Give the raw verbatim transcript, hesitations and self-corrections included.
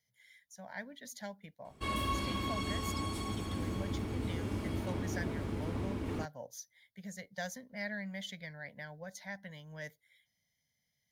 So I would just tell people, stay focused, keep doing what you can do, and focus on your local levels because it doesn't matter in Michigan right now what's happening with